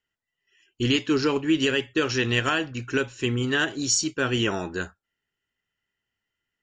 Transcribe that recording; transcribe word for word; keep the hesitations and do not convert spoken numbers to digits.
Il est aujourd'hui directeur général du club féminin Issy Paris Hand.